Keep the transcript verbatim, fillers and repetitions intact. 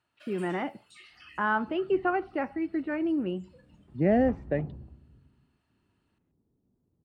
few minutes. Um, thank you so much, Jeffrey, for joining me. Yes, thank you.